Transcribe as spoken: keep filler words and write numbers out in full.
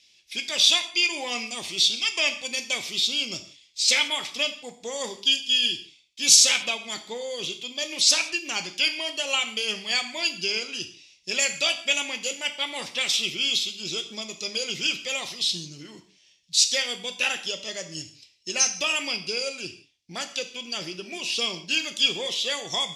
Fica só piruando na oficina, andando por dentro da oficina, se mostrando pro povo que, que, que sabe de alguma coisa e tudo, mas ele não sabe de nada. Quem manda lá mesmo é a mãe dele. Ele é doido pela mãe dele, mas para mostrar serviço e dizer que manda também, ele vive pela oficina, viu? Diz que é, botaram aqui a pegadinha. Ele adora a mãe dele, mais do que tudo na vida. Moção, diga que você é o Roberto.